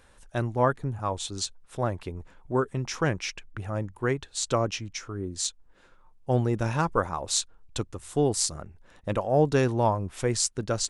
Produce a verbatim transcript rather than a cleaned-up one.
and Larkin houses flanking were entrenched behind great stodgy trees. Only the Happer house took the full sun, and all day long faced the dusty